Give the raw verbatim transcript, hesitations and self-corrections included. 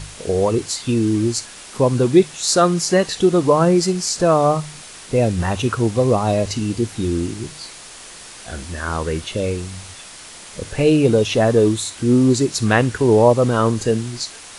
all its hues, from the rich sunset to the rising star, their magical variety diffuse. And now they change. A paler shadow strews its mantle o'er the mountains,